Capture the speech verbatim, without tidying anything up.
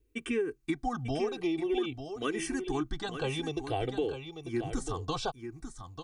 ഇപ്പോൾ ബോർഡ് ഗെയിമുകളിൽ മനുഷ്യരെ തോൽപ്പിക്കാൻ കഴിയുമെന്ന് കാണുമ്പോൾ എന്ത് സന്തോഷം എന്ത് സന്തോഷം